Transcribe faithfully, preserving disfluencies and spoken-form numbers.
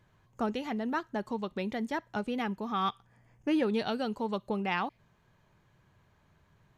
còn tiến hành đánh bắt tại khu vực biển tranh chấp ở phía nam của họ, ví dụ như ở gần khu vực quần đảo.